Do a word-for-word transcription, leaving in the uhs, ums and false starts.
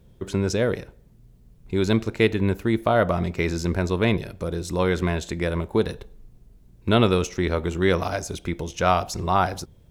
groups in this area. He was implicated in the three firebombing cases in Pennsylvania, but his lawyers managed to get him acquitted. None of those tree huggers realize there's people's jobs and lives